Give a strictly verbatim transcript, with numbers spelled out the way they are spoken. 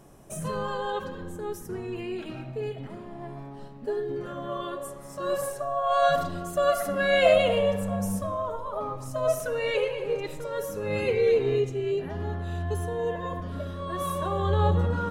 Soft, so sweet the air, the notes so soft, so sweet, so soft, so sweet, so sweet the air, the soul of, the soul of